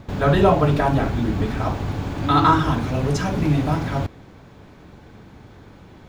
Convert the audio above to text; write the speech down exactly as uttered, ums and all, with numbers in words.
เราได้ลองบริการอย่างอื่นไหมครับอาหารของเรารสชาติเป็นยังไงบ้างครับ